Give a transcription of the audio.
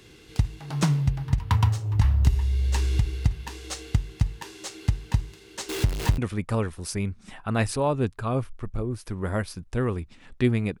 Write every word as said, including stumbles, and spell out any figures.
Wonderfully colourful scene, and I saw that Gav proposed to rehearse it thoroughly, doing it